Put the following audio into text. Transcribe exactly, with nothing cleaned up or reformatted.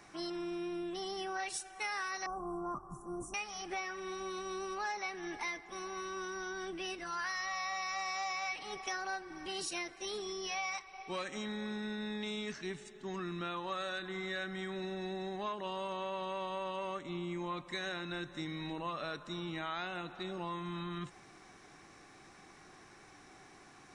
مني واشتعل الرأس شيبا ولم أكن بدعائك رب شقيا وإني خفت الموالي من ورائي وكانت امرأتي عاقرا